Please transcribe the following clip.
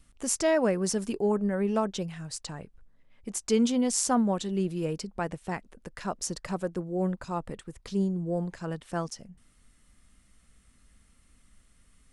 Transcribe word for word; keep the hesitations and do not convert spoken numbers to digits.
The stairway was of the ordinary lodging-house type, its dinginess somewhat alleviated by the fact that the cups had covered the worn carpet with clean, warm-coloured felting.